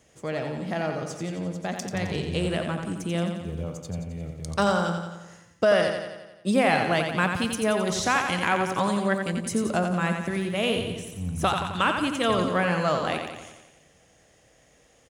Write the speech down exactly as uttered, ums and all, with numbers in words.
for that when we had all those funerals back to back. It ate up my P T O. Yeah, that was tearing me up, y'all. Um, but yeah, like my P T O was shot and I was only working two of my three days. Mm-hmm. So my P T O was running low. Like